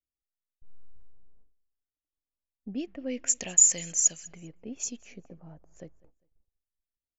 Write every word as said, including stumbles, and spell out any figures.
битва экстрасенсов две тысячи двадцать